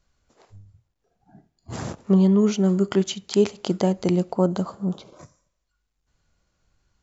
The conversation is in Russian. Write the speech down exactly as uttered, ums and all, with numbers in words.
мне нужно выключить телек и дать далеко отдохнуть